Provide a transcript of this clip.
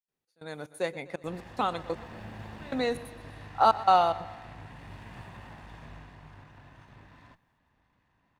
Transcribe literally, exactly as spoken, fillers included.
in a second because I'm just trying to go premise. Uh,